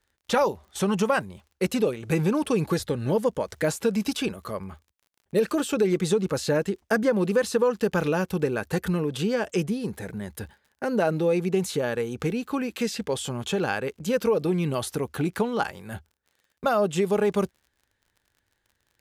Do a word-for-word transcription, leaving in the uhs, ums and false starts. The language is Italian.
Ciao, sono Giovanni e ti do il benvenuto in questo nuovo podcast di Ticinocom. Nel corso degli episodi passati abbiamo diverse volte parlato della tecnologia e di Internet, andando a evidenziare i pericoli che si possono celare dietro ad ogni nostro click online. Ma oggi vorrei portare